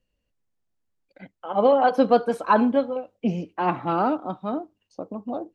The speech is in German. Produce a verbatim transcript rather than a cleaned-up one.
Aber also über das andere, i- aha, aha, sag nochmal.